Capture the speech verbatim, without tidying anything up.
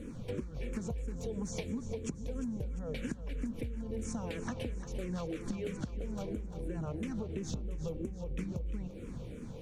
Cause I said to myself, look what you done to her. I can feel it inside, I can't explain how it feels. All I know is that I'll never be son of the world, be a queen.